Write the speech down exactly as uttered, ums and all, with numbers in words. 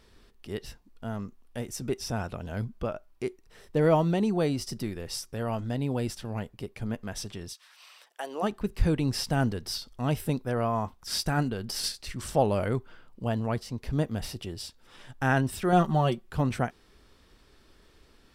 It. Um, it's a bit sad, I know, but it. There are many ways to do this. There are many ways to write git commit messages. And like with coding standards, I think there are standards to follow when writing commit messages. And throughout my contract